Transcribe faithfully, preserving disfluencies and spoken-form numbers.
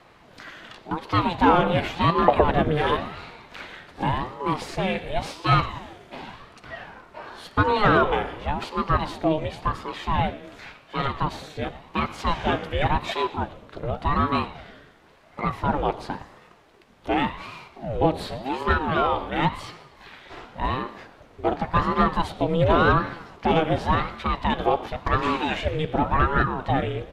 Aktivitálně štěpně ode mě. Jsi jistě. Vzpomínáme, že už jsme tady z toho místa slyšeli, že letos je pět set let výročí od Lutherovy reformace. To je moc významná věc. Proto každý den to vzpomíná televize, ČT dva připraví výživný program na úterý.